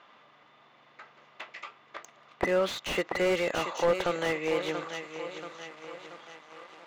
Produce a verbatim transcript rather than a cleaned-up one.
пес четыре охота на ведьм.